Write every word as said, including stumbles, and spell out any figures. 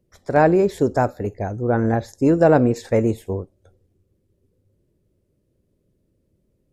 Austràlia i Sud-àfrica durant l'estiu de l'hemisferi sud.